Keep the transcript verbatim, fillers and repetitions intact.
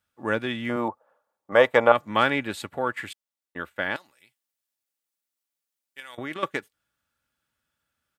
whether you make enough money to support your, your family. You know, we look at